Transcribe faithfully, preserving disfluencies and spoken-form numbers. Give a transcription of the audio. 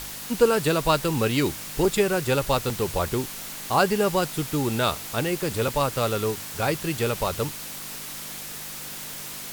కుంతల జలపాతం మరియు పోచేరా జలపాతంతో పాటు ఆదిలాబాద్ చుట్టూ ఉన్న అనేక జలపాతాలలో గాయత్రి జలపాతం